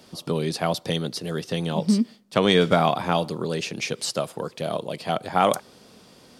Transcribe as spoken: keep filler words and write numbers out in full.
responsibilities, house payments, and everything else. Mm-hmm. Tell me about how the relationship stuff worked out. Like how how